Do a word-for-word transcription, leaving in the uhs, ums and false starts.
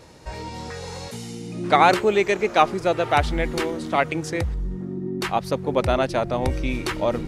Car को लेकर के काफ़ी ज़्यादा पैशनेट हूँ स्टार्टिंग से। आप सबको बताना चाहता हूँ कि और